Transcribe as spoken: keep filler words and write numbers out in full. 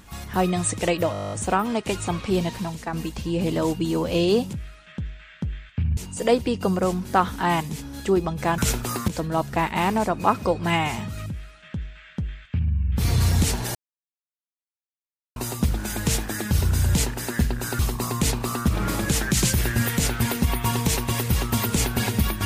ហើយនឹងសេចក្តីដកស្រង់នៃកិច្ចសម្ភារនៅក្នុងកម្មវិធី Hello វី អូ เอ ស្តីពីគម្រោងតោះអានជួយបង្កើនទម្លាប់ការអានរបស់កុមារ